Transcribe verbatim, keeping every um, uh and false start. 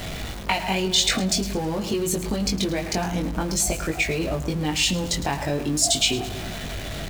At age twenty-four, he was appointed Director and Undersecretary of the National Tobacco Institute.